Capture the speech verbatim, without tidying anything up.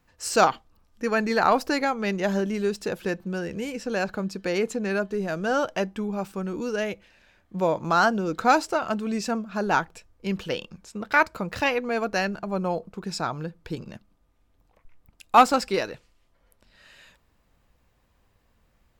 Så det var en lille afstikker, men jeg havde lige lyst til at flette med ind i, så lad os komme tilbage til netop det her med, at du har fundet ud af, hvor meget noget koster, og du ligesom har lagt en plan. Sådan ret konkret med, hvordan og hvornår du kan samle pengene. Og så sker det.